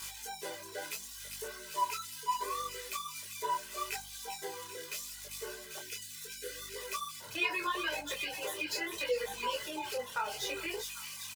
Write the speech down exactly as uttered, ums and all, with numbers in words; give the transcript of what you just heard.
Hey everyone, welcome to Preeti's Kitchen. Today we're making two pound chicken.